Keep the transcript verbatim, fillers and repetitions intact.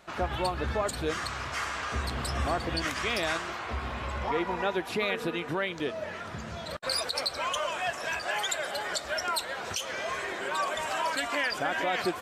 Comes along to Clarkson. Markkanen again. Gave him another chance and he drained it. Shot clock's at